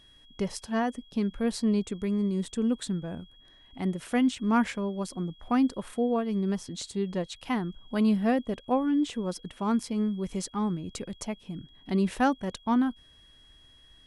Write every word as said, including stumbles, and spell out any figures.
D'Estrades came personally to bring the news to Luxembourg, and the French marshal was on the point of forwarding the message to the Dutch camp when he heard that Orange was advancing with his army to attack him, and he felt that honor